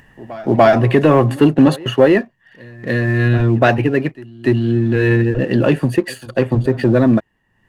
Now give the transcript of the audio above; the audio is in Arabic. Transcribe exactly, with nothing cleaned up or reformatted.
وبعد كده فضلت ماسكه شويه. آه، وبعد كده جبت ال- الايفون ستة. ايفون ستة ده لما